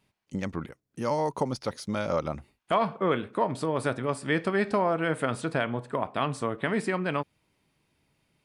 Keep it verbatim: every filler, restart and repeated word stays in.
Inga problem. Jag kommer strax med ölen. Ja, öl, kom så sätter vi oss. Vi tar, vi tar fönstret här mot gatan så kan vi se om det är något